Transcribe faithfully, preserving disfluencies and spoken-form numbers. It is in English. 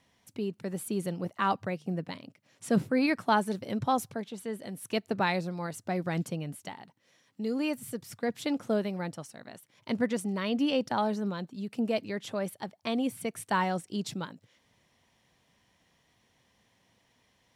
speed for the season without breaking the bank. So free your closet of impulse purchases and skip the buyer's remorse by renting instead. Nuuly is a subscription clothing rental service, and for just ninety-eight dollars a month, you can get your choice of any six styles each month.